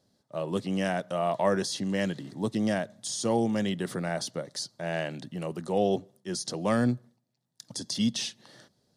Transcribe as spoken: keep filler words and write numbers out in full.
uh, looking at uh, artist humanity, looking at so many different aspects. And, you know, the goal is to learn, to teach,